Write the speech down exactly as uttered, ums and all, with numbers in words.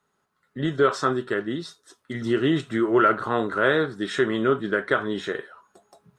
Leader syndicaliste, il dirige du haut la grande grève des cheminots du Dakar-Niger.